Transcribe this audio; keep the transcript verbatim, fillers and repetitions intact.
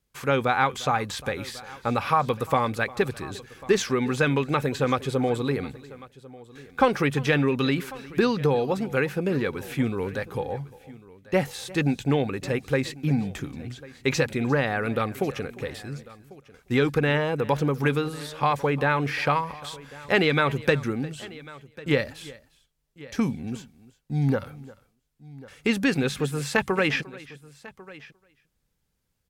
over outside space and the hub of the farm's activities, this room resembled nothing so much as a mausoleum. Contrary to general belief, Bill Dorr wasn't very familiar with funeral decor. Deaths didn't normally take place in tombs, except in rare and unfortunate cases. The open air, the bottom of rivers, halfway down sharks, any amount of bedrooms, yes. Tombs, no. His business was the separation...